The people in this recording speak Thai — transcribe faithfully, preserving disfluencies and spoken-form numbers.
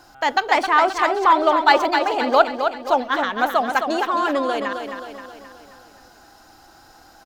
แต่ตั้งแต่เช้าฉันมองลงไปฉันยังไม่เห็นรถส่งอาหารมาส่งสักยี่ห้อนึงเลยนะ